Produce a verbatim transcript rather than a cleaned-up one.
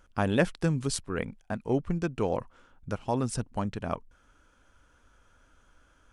I left them whispering and opened the door that Hollins had pointed out.